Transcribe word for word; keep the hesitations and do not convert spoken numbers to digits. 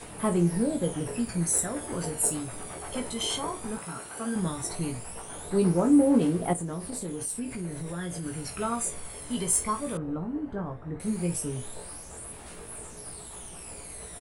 having heard that Lafitte himself was at sea, kept a sharp lookout from the masthead, when one morning, as an officer was sweeping the horizon with his glass, he discovered a long, dark-looking vessel.